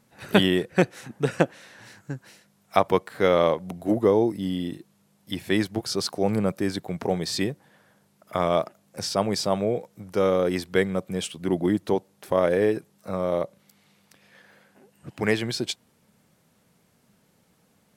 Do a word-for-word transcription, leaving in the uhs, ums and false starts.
И... А пък Google и, и Facebook са склонни на тези компромиси, а, само и само да избегнат нещо друго. И то това е... А, понеже мисля, че